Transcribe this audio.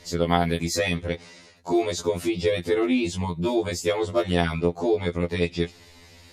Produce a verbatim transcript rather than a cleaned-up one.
Le domande di sempre: come sconfiggere il terrorismo, dove stiamo sbagliando, come proteggerci.